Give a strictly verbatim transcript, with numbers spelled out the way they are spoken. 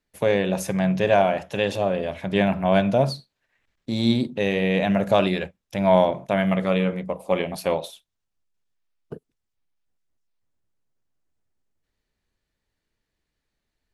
Fue la cementera estrella de Argentina en los noventas y eh, en Mercado Libre. Tengo también Mercado Libre en mi portfolio, no sé vos.